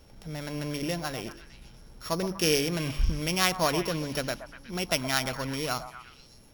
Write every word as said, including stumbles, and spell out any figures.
ทำไมมันมันมีเรื่องอะไรอีกเขาเป็นเกย์มันไม่ง่ายพอที่จะมึงจะแบบไม่แต่งงานกับคนนี้หรอ